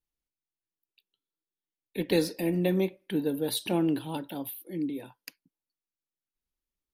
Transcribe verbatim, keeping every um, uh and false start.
It is endemic to the Western Ghats of India.